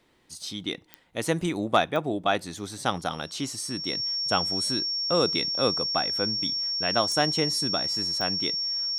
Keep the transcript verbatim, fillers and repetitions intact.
七点 ，S and P 五百标普五百指数是上涨了七十四点，涨幅是 二点二 个百分比，来到三千四百四十三点。